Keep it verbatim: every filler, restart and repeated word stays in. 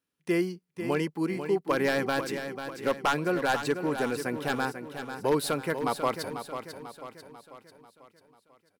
त्यही मणिपुरीको पर्यायवाची र पाङ्गल राज्यको जनसङ्ख्यामा बहुसङ्ख्यकमा पर्छन्।